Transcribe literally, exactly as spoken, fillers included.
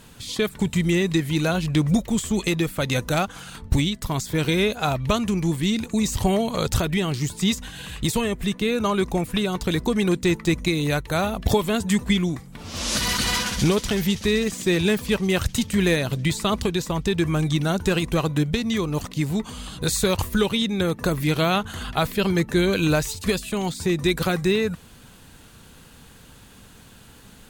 chef coutumier des villages de Boukoussou et de Fadiaka, puis transférés à Bandundouville où ils seront euh, traduits en justice. Ils sont impliqués dans le conflit entre les communautés Teke et Yaka, province du Kwilu. Notre invité, c'est l'infirmière titulaire du centre de santé de Mangina, territoire de Beni au Nord Kivu. Sœur Florine Kavira affirme que la situation s'est dégradée.